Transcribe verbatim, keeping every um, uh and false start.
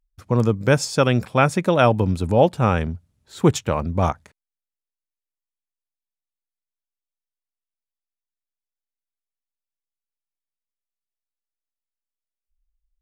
with one of the best-selling classical albums of all time, Switched on Bach.